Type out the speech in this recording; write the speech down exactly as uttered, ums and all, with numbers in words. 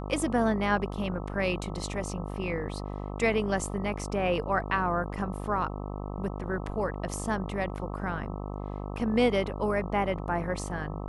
Isabella now became a prey to distressing fears, dreading lest the next day or hour come fraught with the report of some dreadful crime, committed or abetted by her son.